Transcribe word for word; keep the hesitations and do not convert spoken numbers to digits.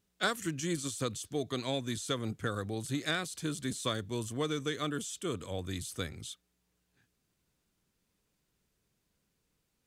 After Jesus had spoken all these seven parables, he asked his disciples whether they understood all these things.